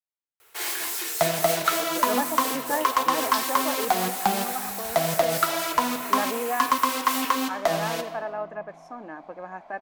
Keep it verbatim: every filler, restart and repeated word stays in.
Lo más sacrificado es comer hacerlo y la vida agradable para la otra persona, porque vas a estar